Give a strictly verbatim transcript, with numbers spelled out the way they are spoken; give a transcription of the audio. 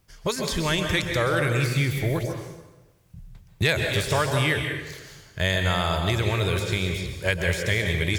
Wasn't Tulane picked third and E C U fourth? Yeah, to start the year. And uh, neither one of those teams had their standing, but E